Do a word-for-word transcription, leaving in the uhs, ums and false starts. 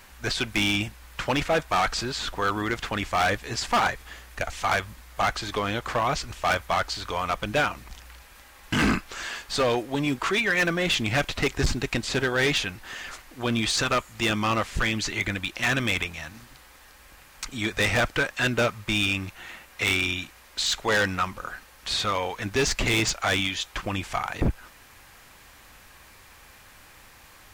this would be twenty-five boxes. Square root of twenty-five is five. Got five boxes going across and five boxes going up and down. So when you create your animation, you have to take this into consideration when you set up the amount of frames that you're going to be animating in. You, they have to end up being a square number. So in this case, I used twenty-five.